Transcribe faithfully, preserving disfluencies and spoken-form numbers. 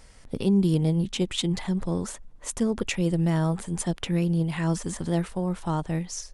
The Indian and Egyptian temples still portray the mounds and subterranean houses of their forefathers.